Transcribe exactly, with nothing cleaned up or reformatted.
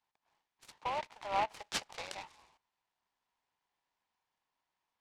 спорт двадцать четыре